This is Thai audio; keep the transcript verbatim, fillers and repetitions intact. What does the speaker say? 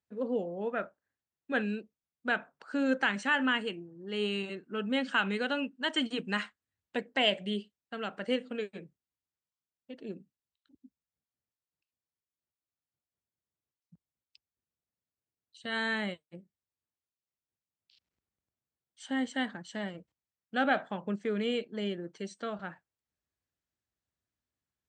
โอ้โฮ แบบ เหมือนแบบ คือต่างชาติมาเห็นเลรสเมี่ยงคำนี่ก็ต้อง น่าจะหยิบนะ แปลก ๆ ดีสำหรับประเทศคนอื่น ประเทศอื่น ใช่ ใช่ ใช่ค่ะ ใช่ แล้วแบบของคุณฟิลนี่ เลหรือ Tisto คะ?